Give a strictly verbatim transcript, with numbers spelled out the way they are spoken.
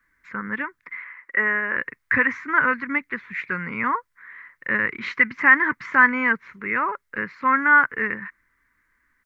sanırım. Ee, karısını öldürmekle suçlanıyor. Ee, işte bir tane hapishaneye atılıyor. Ee, sonra e,